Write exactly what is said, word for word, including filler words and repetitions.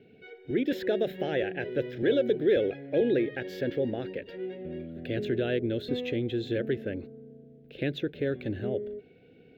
Rediscover fire at the Thrill of the Grill, only at Central Market. A cancer diagnosis changes everything. Cancer care can help.